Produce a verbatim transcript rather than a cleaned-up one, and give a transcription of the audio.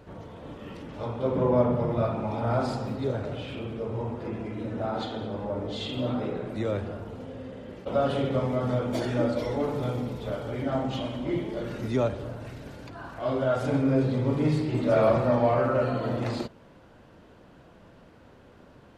ভক্তপ্রবার প্রহ্লাদ মহারাজ শুদ্ধ ভক্তি বিভিন্ন দাসকে ভগবানের সীমাতে সদাশিব গঙ্গাধর গিরিরাজ গোবর্ধন কি জয়, হরিনাম সংকীর্তন কি জয়, all the assembled devotees ki jai, all the ordered devotees